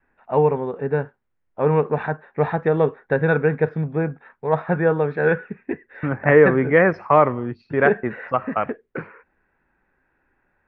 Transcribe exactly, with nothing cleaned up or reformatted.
اول رمضان ايه ده؟ اول ما روح هات روح هات يلا تلاتين اربعين كرتونه بيض، وروح هات يلا مش عارف ايوه، بيجهز حرب مش يركز يتسحر.